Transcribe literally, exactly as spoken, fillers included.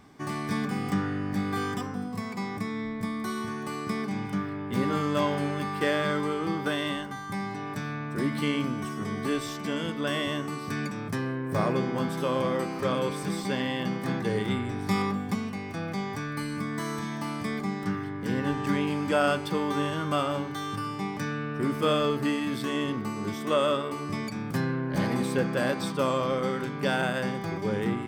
In a lonely caravan, three kings from distant lands followed one star across the sand for days. In a dream God told them of proof of his endless love, and he set that star to guide the way.